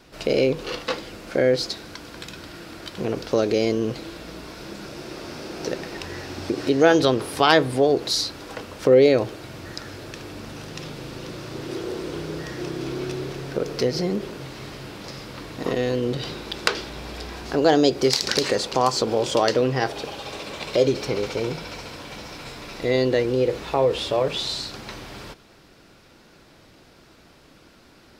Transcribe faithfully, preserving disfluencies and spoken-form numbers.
Okay, first I'm gonna plug in the, it runs on five volts for real. Put this in, and I'm gonna make this quick as possible so I don't have to edit anything. And I need a power source.